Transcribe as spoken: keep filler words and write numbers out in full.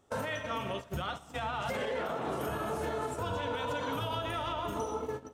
Te damos gracias.